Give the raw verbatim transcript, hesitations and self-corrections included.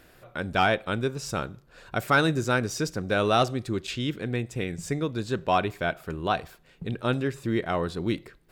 and diet under the sun, I finally designed a system that allows me to achieve and maintain single-digit body fat for life in under three hours a week.